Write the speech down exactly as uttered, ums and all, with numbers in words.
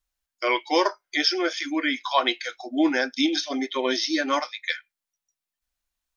El corb és una figura icònica comuna dins la mitologia nòrdica.